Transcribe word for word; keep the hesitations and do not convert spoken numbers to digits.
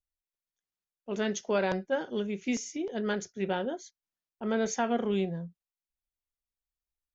Als anys quaranta, l'edifici, en mans privades, amenaçava ruïna.